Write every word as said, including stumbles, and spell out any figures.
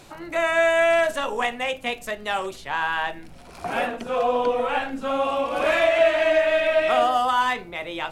When they takes a notion. Renzo, Renzo, hey! Oh, I'm Eddie.